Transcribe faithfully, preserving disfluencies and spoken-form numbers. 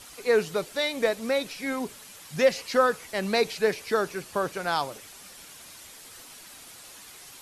is the thing that makes you this church and makes this church's personality.